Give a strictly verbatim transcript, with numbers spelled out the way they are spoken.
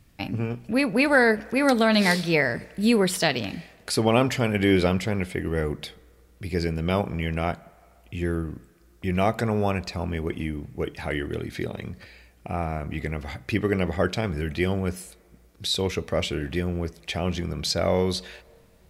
Mm-hmm. We we were we were learning our gear. You were studying. So what I'm trying to do is I'm trying to figure out, because in the mountain you're not you're you're not going to want to tell me what you what how you're really feeling. Um, you're gonna have people are gonna have a hard time. They're dealing with social pressure. They're dealing with challenging themselves.